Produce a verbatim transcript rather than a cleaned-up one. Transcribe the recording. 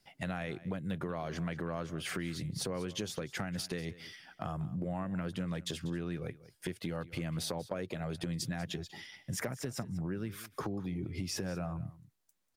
and I went in the garage, and my garage was freezing. So I was just like trying to stay um, warm, and I was doing like just really like fifty R P M assault bike, and I was doing snatches. And Scott said something really cool to you. He said, um,